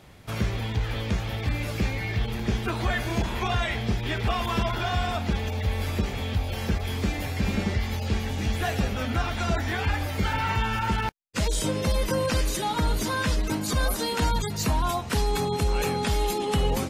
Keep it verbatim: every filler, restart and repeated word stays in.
这会不会也抛锚了？在等的那个人呢？也许迷途的惆怅，敲碎我的脚步。